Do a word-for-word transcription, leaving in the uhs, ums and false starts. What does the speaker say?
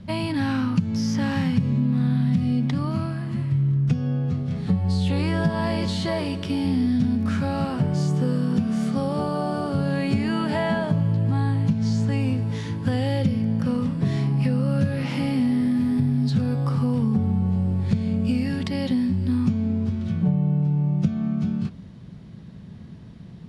Rain outside my door, streetlight shaking across the floor. You held my sleeve, let it go. Your hands were cold, you didn't know.